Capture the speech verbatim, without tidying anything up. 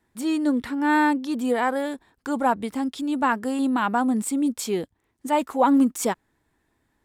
दि नोंथाङा गिदिर आरो गोब्राब बिथांखिनि बागै माबा मोनसे मिथियो, जायखौ आं मिथिया।